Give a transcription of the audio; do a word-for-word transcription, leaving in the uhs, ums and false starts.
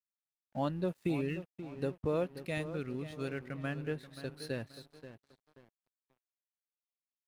On the field, the Perth Kangaroos were a tremendous success.